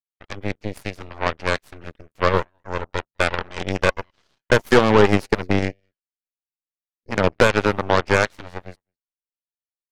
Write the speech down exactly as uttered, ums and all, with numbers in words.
M V P season, Lamar Jackson, who can throw a little bit better. Maybe that, that's the only way he's going to be, you know, better than Lamar Jackson is if he's